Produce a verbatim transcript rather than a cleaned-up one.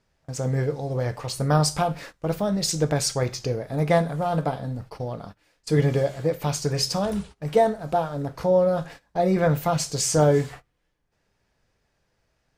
as I move it all the way across the mouse pad, but I find this is the best way to do it. And again, around about in the corner. So we're going to do it a bit faster this time. Again, about in the corner, and even faster so.